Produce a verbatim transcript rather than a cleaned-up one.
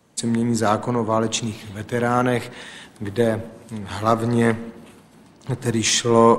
Se mění zákon o válečných veteránech, kde hlavně tedy šlo